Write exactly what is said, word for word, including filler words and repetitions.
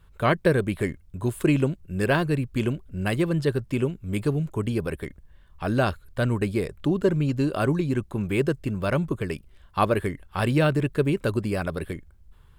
காட்டரபிகள் குஃப்ரிலும் நிராகரிப்பிலும் நயவஞ்சகத்திலும் மிகவும் கொடியவர்கள் அல்லாஹ் தன்னுடைய தூதர்மீது அருளியிருக்கும் வேதத்தின் வரம்புகளை அவர்கள் அறியாதிருக்கவே தகுதியானவர்கள்.